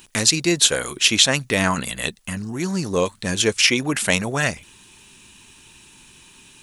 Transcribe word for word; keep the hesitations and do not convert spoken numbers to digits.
As he did so, she sank down in it and really looked as if she would faint away.